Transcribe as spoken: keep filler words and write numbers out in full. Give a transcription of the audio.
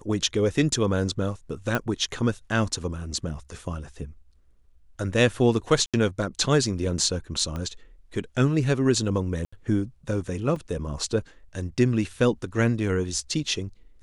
which goeth into a man's mouth, but that which cometh out of a man's mouth defileth him. And therefore the question of baptizing the uncircumcised could only have arisen among men who, though they loved their master and dimly felt the grandeur of his teaching,